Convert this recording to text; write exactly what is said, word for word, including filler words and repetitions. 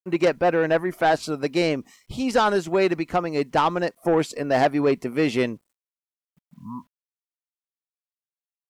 to get better in every facet of the game. He's on his way to becoming a dominant force in the heavyweight division.